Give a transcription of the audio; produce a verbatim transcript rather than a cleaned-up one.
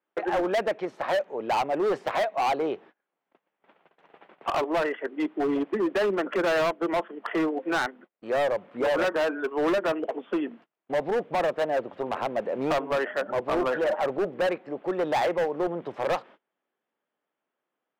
اولادك يستحقوا اللي عملوه، يستحقوا عليه. الله يخليك، ودايما كده يا رب مصر بخير وبنعم يا رب يا اولادها اولادها المخلصين. مبروك مره ثانيه يا دكتور محمد امين. الله يخليك، مبروك. ارجوك بارك لكل اللعيبه وقول لهم انتوا فرحتوا